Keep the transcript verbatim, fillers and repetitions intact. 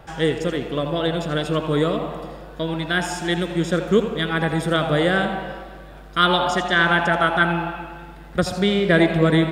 Eh, sorry, kelompok Linux Arek Surabaya, komunitas Linux User Group yang ada di Surabaya. Kalau secara catatan resmi dari dua ribu